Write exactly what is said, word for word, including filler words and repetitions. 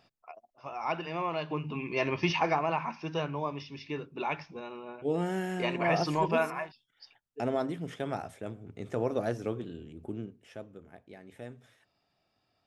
عادل امام انا كنت م- يعني مفيش حاجه عملها حسيتها ان هو مش مش كده، بالعكس ده انا و... يعني بحس ان هو واصل فعلا بص، عايش. انا ما عنديش مشكله مع افلامهم، انت برضو عايز راجل يكون شاب معاه يعني، فاهم؟